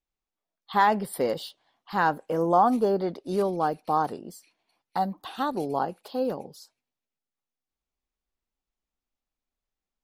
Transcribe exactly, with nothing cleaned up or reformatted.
Hagfish have elongated eel-like bodies and paddle-like tails.